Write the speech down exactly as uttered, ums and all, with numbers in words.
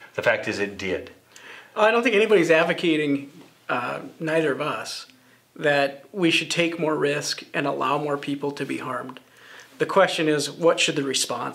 The fact is it did. I don't think anybody's advocating, uh, neither of us, that we should take more risk and allow more people to be harmed. The question is, what should the response